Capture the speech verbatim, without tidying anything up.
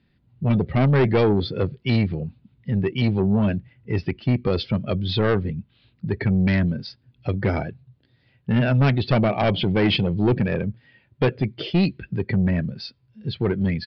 One of the primary goals of evil and the evil one is to keep us from observing the commandments of God. And I'm not just talking about observation of looking at them, but to keep the commandments is what it means.